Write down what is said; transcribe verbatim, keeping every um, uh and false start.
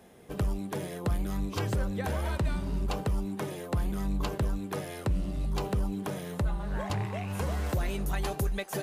Go down there, wine and go down there. Go down there, wine and go down there. Go down there. Wine for your good makes